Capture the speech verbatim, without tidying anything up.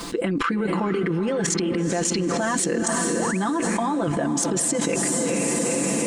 and pre-recorded real estate investing classes, not all of them specific.